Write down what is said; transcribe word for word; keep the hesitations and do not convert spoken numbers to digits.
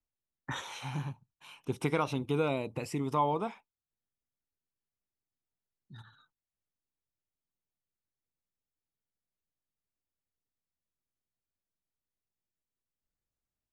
تفتكر عشان كده التأثير بتاعه واضح؟